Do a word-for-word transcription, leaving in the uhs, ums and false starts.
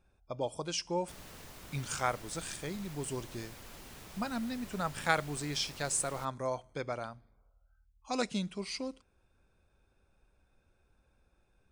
و با خودش گفت این خربوزه خیلی بزرگه، منم نمیتونم خربوزه شکسته رو همراه ببرم. حالا که اینطور شد